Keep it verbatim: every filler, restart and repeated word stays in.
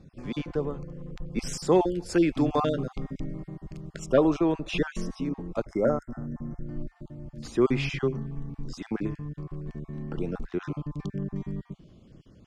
Витого из солнца и тумана. Стал уже он частью океана, все еще земле принадлежит.